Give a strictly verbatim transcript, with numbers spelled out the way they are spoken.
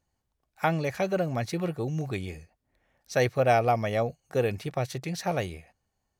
आं लेखा गोरों मानसिफोरखौ मुगैयो, जायफोरा लामायाव गोरोन्थि फारसेथिं सालायो।